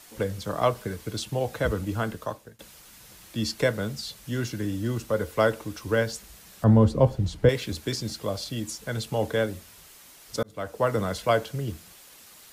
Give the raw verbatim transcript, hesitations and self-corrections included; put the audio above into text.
Planes are outfitted with a small cabin behind the cockpit. These cabins, usually used by the flight crew to rest, are most often spacious business class seats and a small galley. Sounds like quite a nice flight to me.